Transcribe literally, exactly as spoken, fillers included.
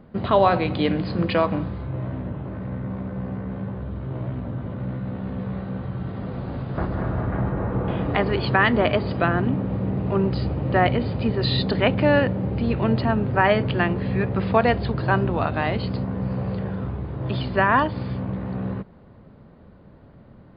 Power gegeben zum Joggen. Also ich war in der S-Bahn und da ist diese Strecke, die unterm Wald lang führt, bevor der Zug Randow erreicht. Ich saß